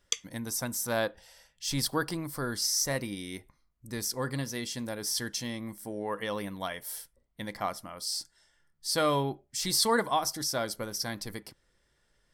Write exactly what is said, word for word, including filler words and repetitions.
in the sense that she's working for SETI, this organization that is searching for alien life in the cosmos. So she's sort of ostracized by the scientific community.